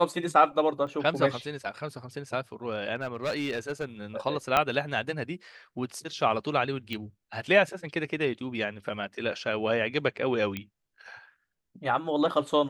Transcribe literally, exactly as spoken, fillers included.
وخمسين اسعاف ده برضه اشوفه خمسة وخمسين اسعاف خمسة وخمسين اسعاف في الرو... انا من رايي اساسا نخلص القعده اللي احنا قاعدينها دي وتسيرش على طول عليه وتجيبه، هتلاقيه اساسا كده كده يوتيوب يعني، فما تقلقش وهيعجبك قوي قوي يا عم والله. خلصان